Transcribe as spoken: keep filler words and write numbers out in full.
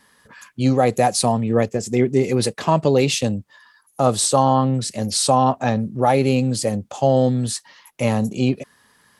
You write that psalm, you write that. They, they, it was a compilation of songs and song and writings and poems and